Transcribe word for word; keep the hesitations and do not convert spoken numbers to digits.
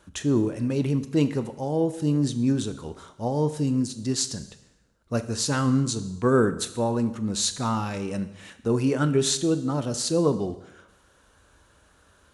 too, and made him think of all things musical, all things distant, like the sounds of birds falling from the sky, and though he understood not a syllable,